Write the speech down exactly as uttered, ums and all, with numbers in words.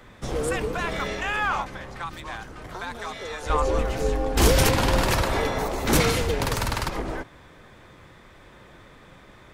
Send backup now! Copy that. Backup is on route.